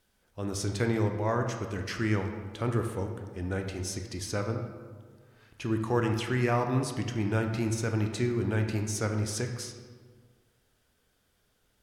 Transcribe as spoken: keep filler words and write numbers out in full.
On the Centennial barge with their trio Tundrafolk in nineteen sixty-seven, to recording three albums between nineteen seventy-two and nineteen seventy-six,